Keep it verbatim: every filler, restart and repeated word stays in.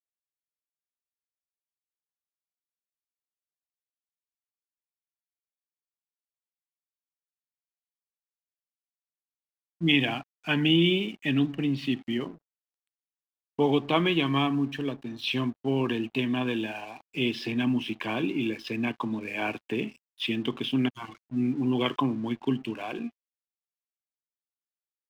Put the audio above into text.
Mira, a mí en un principio, Bogotá me llamaba mucho la atención por el tema de la escena musical y la escena como de arte. Siento que es una un un lugar como muy cultural.